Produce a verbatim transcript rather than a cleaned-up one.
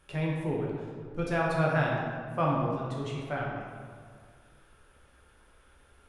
came forward, put out her hand, fumbled until she found me.